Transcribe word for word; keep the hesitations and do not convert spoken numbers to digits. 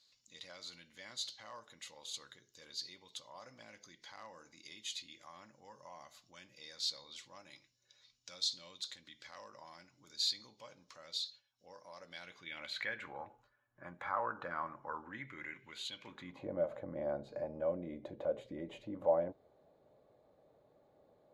It has an advanced power control circuit that is able to automatically power the H T on or off when A S L is running. Thus, nodes can be powered on with a single button press or automatically on a schedule, and powered down or rebooted with simple D T M F commands and no need to touch the H T volume